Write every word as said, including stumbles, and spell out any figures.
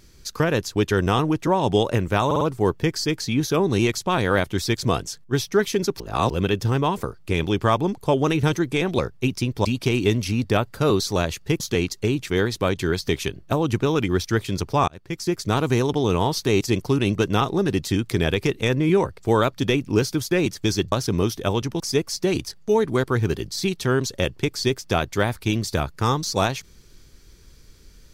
Credits, which are non-withdrawable and valid for Pick six use only, expire after six months. Restrictions apply. Limited time offer. Gambling problem? Call one eight hundred gambler. eighteen plus. D K N G dot co slash pick states. Age varies by jurisdiction. Eligibility restrictions apply. Pick six not available in all states, including but not limited to Connecticut and New York. For up-to-date list of states, visit us in most eligible six states. Void where prohibited. See terms at pick six dot draft kings dot com slash